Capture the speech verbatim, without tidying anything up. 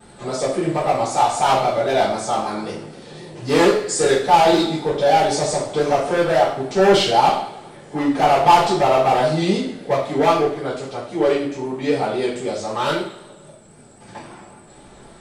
Tunasafiri mpaka masaa saba badala ya masaa manne. Je, serikali iko tayari sasa kutenga fedha ya kutosha kuikarabati barabara hii kwa kiwango kinachotakiwa ili turudie hali yetu ya zamani?